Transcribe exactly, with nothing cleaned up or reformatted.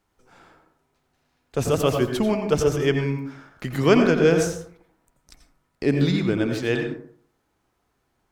dass das, was wir tun, dass das eben gegründet ist in Liebe, nämlich in der Liebe.